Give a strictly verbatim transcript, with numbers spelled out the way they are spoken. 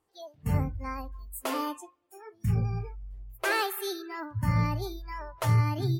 It look like it's magic. I see nobody, nobody.